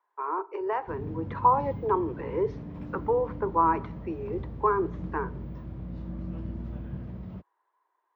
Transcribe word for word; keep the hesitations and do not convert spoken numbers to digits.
eleven retired numbers above the right field grandstand.